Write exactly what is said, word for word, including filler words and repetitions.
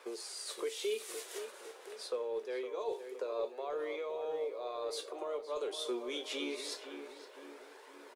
squishy. So there you go, the Mario, uh, Super Mario Brothers, Luigi's